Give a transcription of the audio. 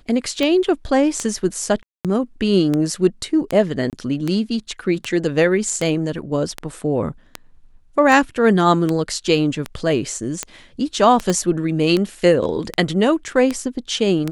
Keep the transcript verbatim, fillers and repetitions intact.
An exchange of places with such remote beings would too evidently leave each creature the very same that it was before. For after a nominal exchange of places, each office would remain filled, and no trace of a change